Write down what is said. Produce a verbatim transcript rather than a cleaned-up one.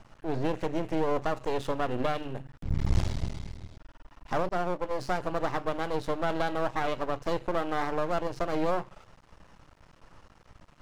wasiirka diinta iyo waqaafta ee Somaliland. xarunta xuquuqul insaanka madaxa bannaan ee Somaliland waxa ay qabatay kulan looga arinsanayo